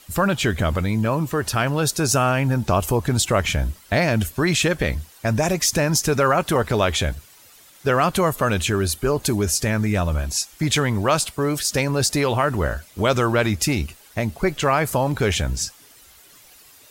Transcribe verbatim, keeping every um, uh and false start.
Furniture company known for timeless design and thoughtful construction, and free shipping, and that extends to their outdoor collection. Their outdoor furniture is built to withstand the elements, featuring rust-proof stainless steel hardware, weather-ready teak, and quick-dry foam cushions.